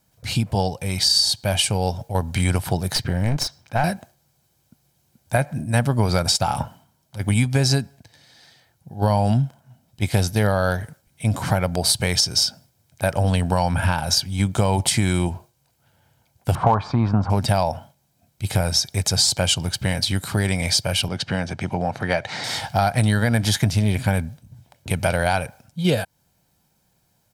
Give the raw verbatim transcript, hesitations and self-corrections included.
people a special or beautiful experience, that that never goes out of style. Like when you visit Rome, because there are incredible spaces that only Rome has. You go to the Four Seasons Hotel because it's a special experience. You're creating a special experience that people won't forget. Uh, and you're going to just continue to kind of get better at it. Yeah.